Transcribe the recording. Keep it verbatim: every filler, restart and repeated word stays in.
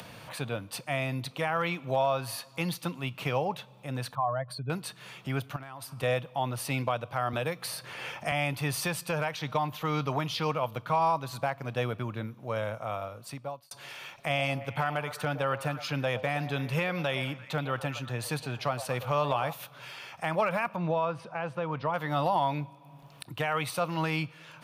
accident, and Gary was instantly killed in this car accident. He was pronounced dead on the scene by the paramedics, and his sister had actually gone through the windshield of the car. This is back in the day where people didn't wear uh, seatbelts, and the paramedics turned their attention, they abandoned him, they turned their attention to his sister to try and save her life. And what had happened was, as they were driving along, Gary suddenly